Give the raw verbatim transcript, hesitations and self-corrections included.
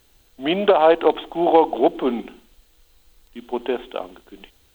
Minderheit obskurer Gruppen die Proteste angekündigt.